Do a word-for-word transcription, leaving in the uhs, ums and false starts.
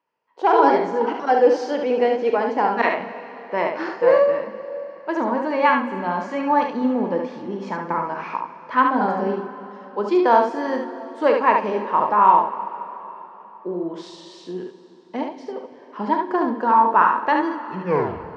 专门演示他们的士兵跟机关枪。对对对对。为什么会这个样子呢？是因为伊姆的体力相当的好，他们可以，嗯、我记得是最快可以跑到五十，哎是好像更高吧，但是。嗯